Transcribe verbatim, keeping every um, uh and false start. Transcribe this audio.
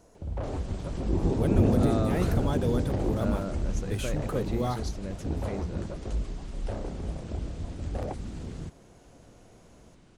Wannan wajen ya yi kama da wata ƙorama da shuka ruwa.